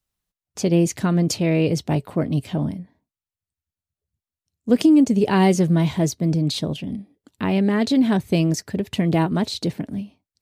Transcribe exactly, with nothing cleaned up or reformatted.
Today's commentary is by Courtney Cohen. Looking into the eyes of my husband and children, I imagine how things could have turned out much differently.